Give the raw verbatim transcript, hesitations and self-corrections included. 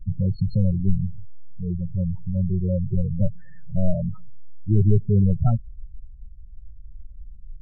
because she's saying I didn't. There's a kind of number there. But, um, we're here for the time.